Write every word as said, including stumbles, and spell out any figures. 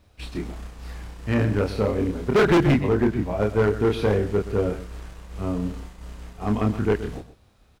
Steve. And uh, so anyway, but they're good people. They're good people. They're they're saved, but uh, um, I'm unpredictable.